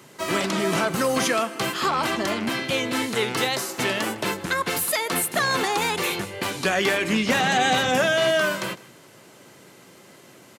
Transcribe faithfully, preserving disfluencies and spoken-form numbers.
When you have nausea, heartburn, indigestion, upset stomach, diarrhea.